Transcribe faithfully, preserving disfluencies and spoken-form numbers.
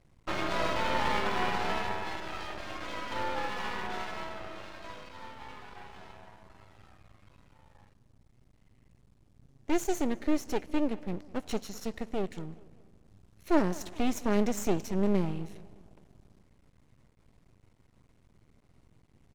This is an acoustic fingerprint of Chichester Cathedral. First, please find a seat in the nave.